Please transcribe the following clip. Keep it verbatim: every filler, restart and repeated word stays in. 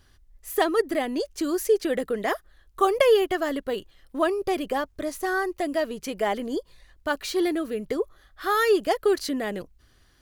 సముద్రాన్ని చూసీ చూడకుండా కొండ ఏటవాలుపై ఒంటరిగా ప్రశాంతంగా వీచే గాలిని, పక్షులను వింటూ హాయిగా కూర్చున్నాను.